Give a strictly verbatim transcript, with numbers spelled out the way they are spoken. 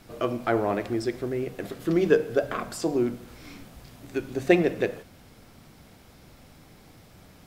of ironic music for me. And for, for me, the, the absolute, the, the thing that, that